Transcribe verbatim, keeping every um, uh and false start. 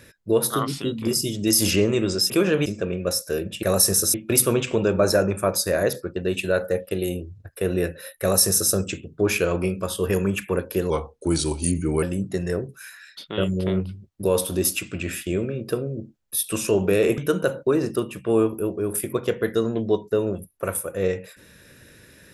Gosto Ah, sim, de- que desse, desses gêneros, assim, que eu já vi também bastante. Aquela sensação, principalmente quando é baseado em fatos reais, porque daí te dá até aquele, aquele, aquela sensação, tipo, poxa, alguém passou realmente por aquela coisa horrível ali, entendeu? sim, Então, entendo. gosto desse tipo de filme. Então, se tu souber, é tanta coisa, então, tipo, eu, eu, eu fico aqui apertando no botão para